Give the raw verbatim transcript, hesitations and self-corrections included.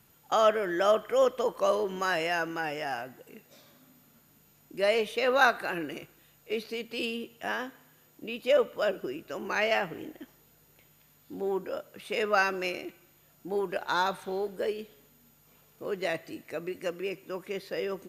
और लौटो तो कहो माया माया आ गई। गए सेवा करने, स्थिति नीचे ऊपर हुई तो माया हुई ना। मूड सेवा में मूड ऑफ हो गई, हो जाती कभी कभी एक दो के सहयोग